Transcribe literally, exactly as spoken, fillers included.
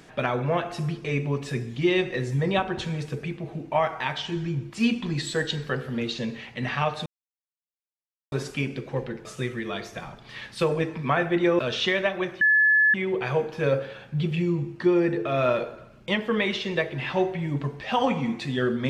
but I want to be able to give as many opportunities to people who are actually deeply searching for information and how to escape the corporate slavery lifestyle. So with my video, uh, share that with you. I hope to give you good uh, information that can help you, propel you to your main